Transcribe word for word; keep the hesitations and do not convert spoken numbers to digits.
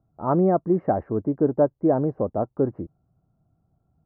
आमी आपली शाश्वती करतात ती आमी स्वताक करची.